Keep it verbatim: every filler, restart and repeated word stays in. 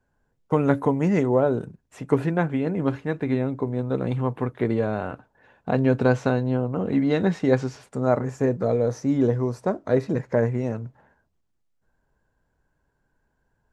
Con la comida igual. Si cocinas bien, imagínate que llevan comiendo la misma porquería año tras año, ¿no? Y vienes y haces hasta una receta o algo así y les gusta, ahí sí les caes bien.